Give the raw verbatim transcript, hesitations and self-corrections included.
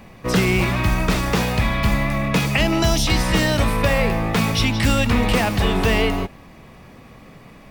And though she stood her fate, she couldn't captivate.